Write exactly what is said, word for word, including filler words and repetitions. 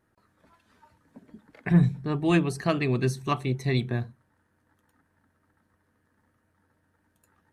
The boy was cuddling with his fluffy teddy bear.